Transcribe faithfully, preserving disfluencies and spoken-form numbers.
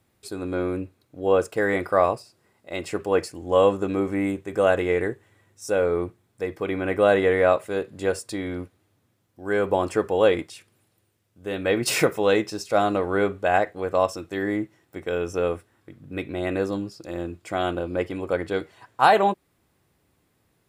to the moon was Karrion Kross, and Triple H loved the movie The Gladiator, so they put him in a gladiator outfit just to rib on Triple H. Then maybe Triple H is trying to rib back with Austin Theory because of McMahonisms and trying to make him look like a joke. I don't